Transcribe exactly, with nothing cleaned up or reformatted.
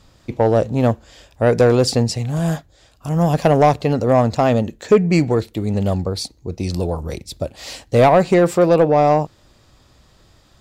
people that, you know, are out there listening saying, ah, I don't know, I kind of locked in at the wrong time, and it could be worth doing the numbers with these lower rates, but they are here for a little while.